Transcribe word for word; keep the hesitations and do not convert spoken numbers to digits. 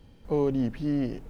เออดีพี่